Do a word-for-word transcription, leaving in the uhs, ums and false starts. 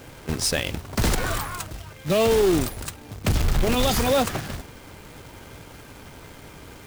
insane. Go! Go on the left, on the left!